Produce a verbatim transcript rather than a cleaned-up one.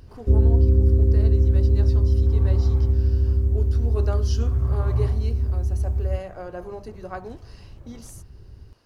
Court roman qui confrontait les imaginaires scientifiques et magiques autour d'un jeu euh, guerrier, euh, ça s'appelait euh, La volonté du dragon. Il